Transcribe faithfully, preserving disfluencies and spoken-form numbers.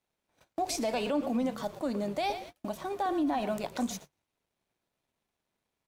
혹시 내가 이런 고민을 갖고 있는데 뭔가 상담이나 이런 게 약간 주...